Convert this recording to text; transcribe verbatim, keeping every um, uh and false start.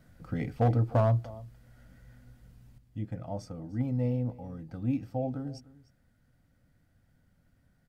create folder prompt. You can also rename or delete folders.